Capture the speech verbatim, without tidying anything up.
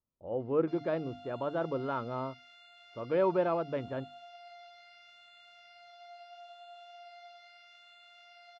हो वर्ग काय नुस्त्या बाजार भरला हांगा. सगळे उबे रावात बेंचांचेर.